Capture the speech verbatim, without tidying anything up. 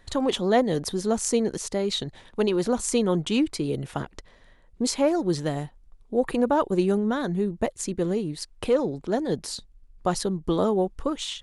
Tom Mitchell Leonard's was last seen at the station, when he was last seen on duty, in fact. Miss Hale was there, walking about with a young man who, Betsy believes, killed Leonard's by some blow or push.